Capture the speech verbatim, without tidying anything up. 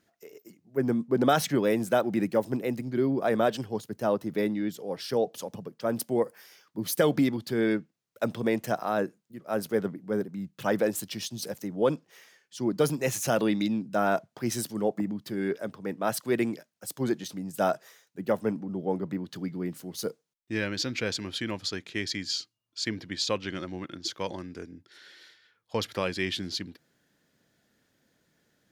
when the when the mask rule ends, that will be the government ending the rule. I imagine hospitality venues or shops or public transport will still be able to implement it as, as whether whether it be private institutions if they want. So it doesn't necessarily mean that places will not be able to implement mask wearing. I suppose it just means that the government will no longer be able to legally enforce it. Yeah, I mean, it's interesting. We've seen obviously cases seem to be surging at the moment in Scotland, and hospitalisations seem to